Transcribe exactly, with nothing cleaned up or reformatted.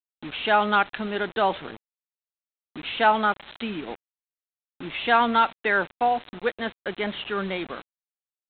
You shall not commit adultery. You shall not steal. You shall not bear false witness against your neighbor.